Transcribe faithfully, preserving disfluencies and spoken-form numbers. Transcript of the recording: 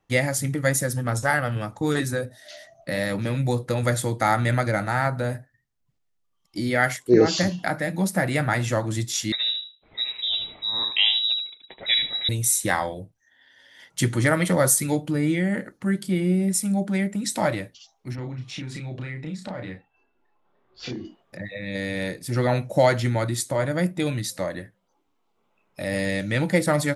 Guerra sempre vai ser as mesmas armas, a mesma coisa, é, o mesmo botão vai soltar a mesma granada. E eu acho que eu Isso. até, até gostaria mais de jogos de tiro diferencial. Tipo, geralmente eu gosto de single player porque single player tem história. O jogo de tiro single player tem história. Sim. É, se eu jogar um C O D modo história, vai ter uma história. É, mesmo que a história não seja